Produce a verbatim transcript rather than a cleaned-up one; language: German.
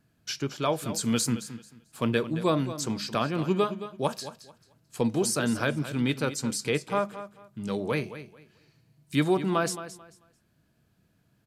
Stück laufen zu müssen. Von der U-Bahn zum Stadion rüber? What? Vom Bus einen halben Kilometer zum Skatepark? No way. Wir wurden meist